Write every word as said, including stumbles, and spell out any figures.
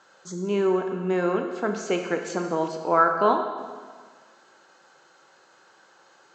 New Moon from Sacred Symbols Oracle.